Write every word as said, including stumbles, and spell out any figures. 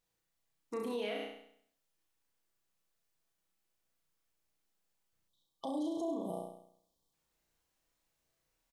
Niye? Öyle deme.